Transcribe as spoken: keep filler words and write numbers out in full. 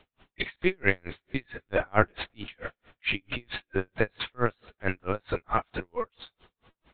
Experience is the hardest teacher. She gives the test first and the lesson afterwards.